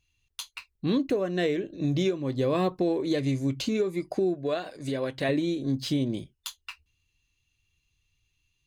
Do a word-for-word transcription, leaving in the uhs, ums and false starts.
Mto wa Nile ndiyo mojawapo ya vivutio vikubwa vya watalii nchini.